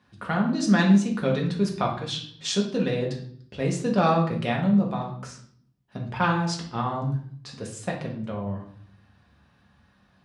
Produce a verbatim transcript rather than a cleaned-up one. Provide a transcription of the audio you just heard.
He crammed as many as he could into his pocket, shut the lid, placed the dog again on the box, and passed on to the second door.